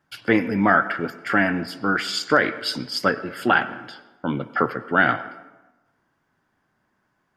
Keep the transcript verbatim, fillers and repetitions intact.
faintly marked with transverse stripes and slightly flattened from the perfect round.